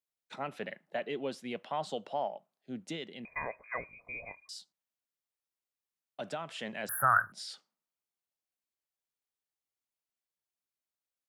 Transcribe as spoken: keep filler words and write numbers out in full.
confident that it was the Apostle Paul who did in adoption as sons.